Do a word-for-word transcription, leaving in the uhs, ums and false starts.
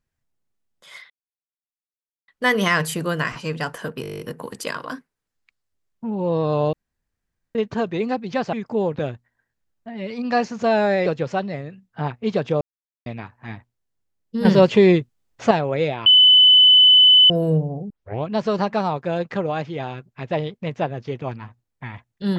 那你还有去过哪些比较特别的国家吗？我最特别应该比较少去过的，呃，应该是在一九九三年啊，一九九年呐、哎，那时候嗯，去塞尔维亚，哦，哦，那时候他刚好跟克罗埃西亚还在内战的阶段呢、哎。嗯。